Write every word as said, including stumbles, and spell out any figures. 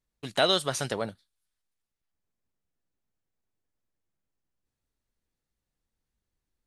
Resultados bastante buenos.